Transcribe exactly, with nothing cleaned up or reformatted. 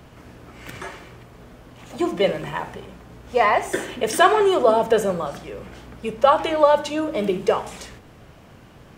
You've been unhappy. Yes? If someone you love doesn't love you, you thought they loved you and they don't.